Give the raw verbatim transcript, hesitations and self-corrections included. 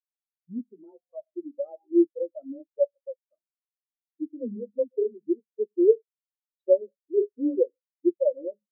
muito mais facilidade no enfrentamento dessa questão. Isso no livro não tem visto porque são leituras diferentes